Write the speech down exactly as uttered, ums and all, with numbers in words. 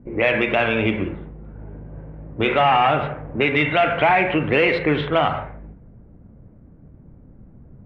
They are becoming hippies. Because they did not try to trace Krishna.